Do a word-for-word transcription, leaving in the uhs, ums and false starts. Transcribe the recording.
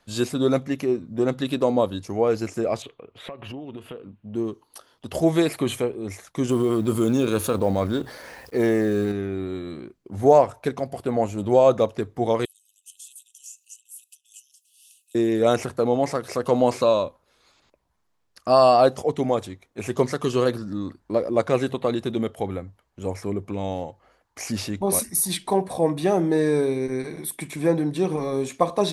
J'essaie de l'impliquer, de l'impliquer dans ma vie, tu vois. Et j'essaie à ch- chaque jour de faire, de, de trouver ce que je fais, ce que je veux devenir et faire dans ma vie et voir quel comportement je dois adapter pour arriver. Et à un certain moment, ça, ça commence à, à être automatique. Et c'est comme ça que je règle la, la quasi-totalité de mes problèmes, genre sur le plan psychique, Bon, par si, si je comprends bien, mais euh, ce que tu viens de me dire, euh, je partage